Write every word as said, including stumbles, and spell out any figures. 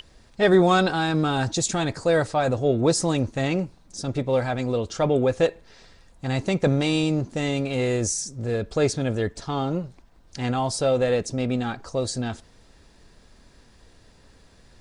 Hey everyone, I'm uh, just trying to clarify the whole whistling thing. Some people are having a little trouble with it, and I think the main thing is the placement of their tongue, and also that it's maybe not close enough